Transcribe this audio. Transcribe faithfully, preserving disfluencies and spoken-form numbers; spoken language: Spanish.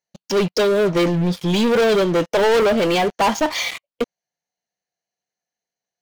y todo de mis libros donde todo lo genial pasa.